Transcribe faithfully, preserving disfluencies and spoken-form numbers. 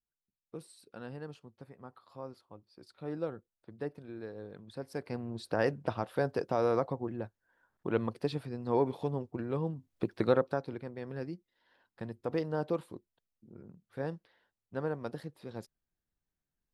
بص انا هنا مش متفق معاك خالص خالص. سكايلر في بداية ال- المسلسل كان مستعد حرفيا تقطع العلاقة كلها، ولما اكتشفت ان هو بيخونهم كلهم في التجارة بتاعته اللي كان بيعملها دي، كانت طبيعي انها ترفض. فاهم؟ انما لما دخلت في